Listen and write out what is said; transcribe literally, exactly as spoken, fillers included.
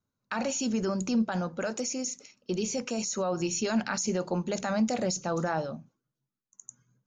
Ha recibido un tímpano prótesis y dice que su audición ha sido completamente restaurado.